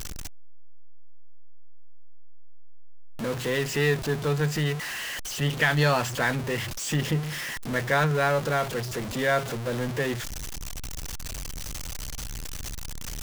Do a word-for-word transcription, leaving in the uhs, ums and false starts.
Ok, sí, entonces sí, sí cambia bastante. Sí, me acabas de dar otra perspectiva totalmente diferente.